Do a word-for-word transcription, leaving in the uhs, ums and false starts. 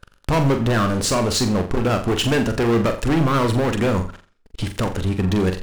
Tom looked down and saw the signal put up, which meant that there were but three miles more to go. He felt that he could do it.